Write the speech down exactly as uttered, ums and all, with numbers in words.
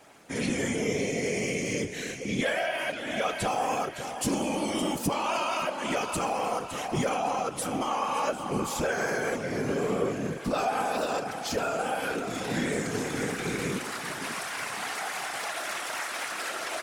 Yer yatar, tufan yatar, yatmaz Hüseyin'in pençesi.